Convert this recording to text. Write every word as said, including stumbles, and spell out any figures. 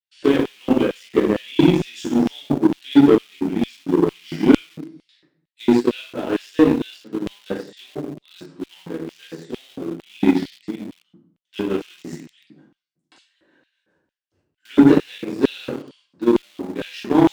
Cependant, la psychanalyse est souvent côté comme des risques religieux, et cela paraissait une instrumentation, instrumentalisation illégitime de notre discipline. Le catalyseur de l'engagement